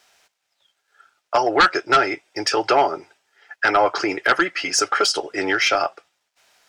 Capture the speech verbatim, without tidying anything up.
I'll work at night until dawn, and I'll clean every piece of crystal in your shop.